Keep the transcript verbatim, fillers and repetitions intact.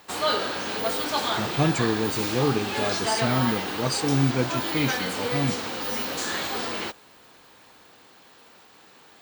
The hunter was alerted by the sound of rustling vegetation behind him.